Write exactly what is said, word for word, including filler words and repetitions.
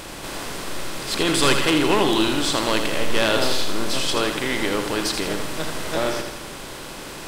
This game's like, hey, you want to lose? I'm like, I guess. And it's just like, here you go, play this game.